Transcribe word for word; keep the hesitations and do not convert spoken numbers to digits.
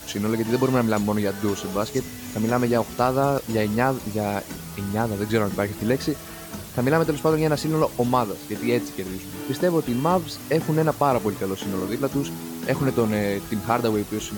σύνολο, γιατί δεν μπορούμε να μιλάμε μόνο για duos σε μπάσκετ. Θα μιλάμε για οχτάδα, για εννιά, για εννιάδα, δεν ξέρω αν υπάρχει αυτή η λέξη. Θα μιλάμε τέλος πάντων για ένα σύνολο ομάδας, γιατί έτσι κερδίζουν. Πιστεύω ότι οι Mavs έχουν ένα πάρα πολύ καλό σύνολο δίπλα τους. Έχουν τον ε, Tim Hardaway, ο οποίος είναι